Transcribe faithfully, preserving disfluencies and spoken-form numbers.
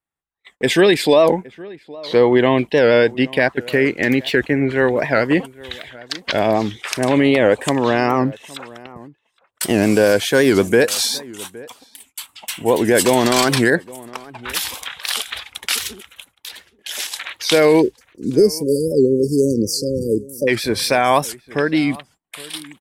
It's really slow, so we don't uh, decapitate any chickens or what have you. Um, now let me uh, come around and uh, show you the bits, what we got going on here. So this wall over here on the side faces south, pretty